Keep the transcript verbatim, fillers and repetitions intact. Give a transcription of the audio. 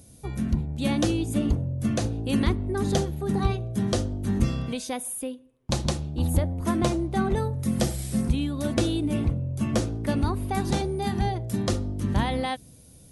Bien usé, et maintenant je voudrais les chasser. Ils se promènent dans l'eau du robinet. Comment faire, je ne veux pas la...